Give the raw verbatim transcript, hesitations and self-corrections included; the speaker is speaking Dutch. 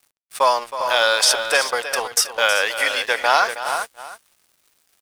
van uh, september tot uh, juli daarna.